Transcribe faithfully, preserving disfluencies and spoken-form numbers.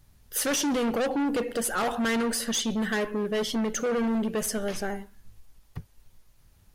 Zwischen den Gruppen gibt es auch Meinungsverschiedenheiten, welche Methode nun die bessere sei.